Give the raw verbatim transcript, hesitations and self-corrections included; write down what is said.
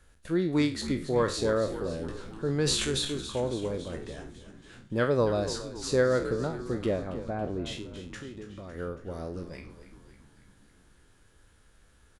Three weeks before Sarah fled, her mistress was called away by death. Nevertheless, Sarah could not forget how badly she had been treated by her while living.